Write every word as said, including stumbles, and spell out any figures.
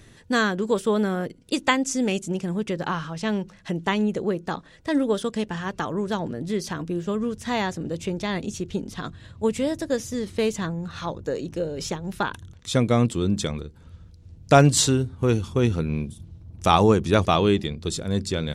那如果说呢，一单吃梅子，你可能会觉得啊，好像很单一的味道。但如果说可以把它导入到我们日常，比如说入菜啊什么的，全家人一起品尝，我觉得这个是非常好的一个想法。像刚刚主任讲的，单吃会会很乏味，比较乏味一点，都是按那讲呢。